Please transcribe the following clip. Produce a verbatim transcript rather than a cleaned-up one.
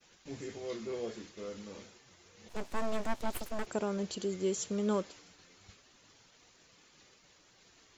запомни выключить макароны через десять минут